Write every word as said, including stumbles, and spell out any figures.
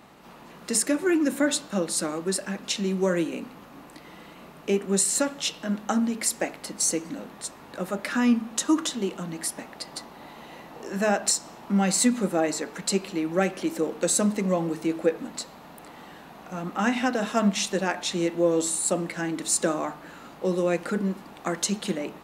Discovering the first pulsar was actually worrying. It was such an unexpected signal, of a kind totally unexpected, that my supervisor particularly rightly thought there's something wrong with the equipment. Um, I had a hunch that actually it was some kind of star, although I couldn't articulate